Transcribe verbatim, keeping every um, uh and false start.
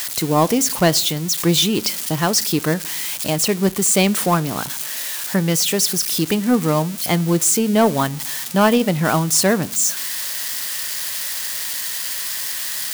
To all these questions, Brigitte, the housekeeper, answered with the same formula. Her mistress was keeping her room and would see no one, not even her own servants.